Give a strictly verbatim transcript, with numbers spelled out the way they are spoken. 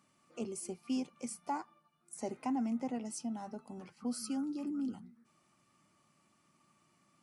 El Zephyr está cercanamente relacionado con el Fusion y el Milan.